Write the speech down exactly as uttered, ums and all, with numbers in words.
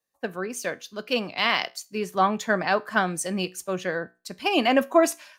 of research looking at these long-term outcomes and the exposure to pain. And of course,